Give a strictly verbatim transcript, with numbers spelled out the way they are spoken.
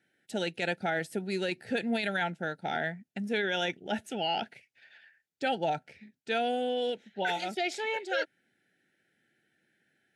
to like get a car. So we like couldn't wait around for a car. And so we were like, let's walk. Don't walk. Don't walk. Especially in time.